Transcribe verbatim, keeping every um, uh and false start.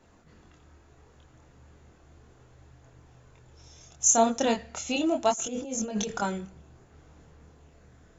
саундтрек к фильму последний из могикан